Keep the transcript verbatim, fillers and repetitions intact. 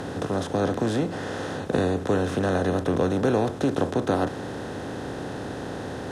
per una squadra così, eh, poi al finale è arrivato il gol di Belotti, troppo tardi.